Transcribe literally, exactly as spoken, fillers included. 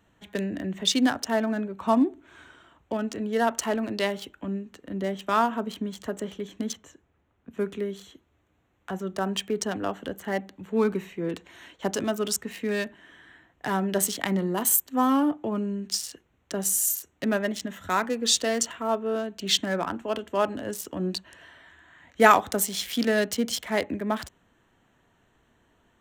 Ich bin in verschiedene Abteilungen gekommen und in jeder Abteilung, in der ich und in der ich war, habe ich mich tatsächlich nicht wirklich, also dann später im Laufe der Zeit, wohlgefühlt. Ich hatte immer so das Gefühl, ähm, dass ich eine Last war und dass immer, wenn ich eine Frage gestellt habe, die schnell beantwortet worden ist und ja, auch, dass ich viele Tätigkeiten gemacht habe.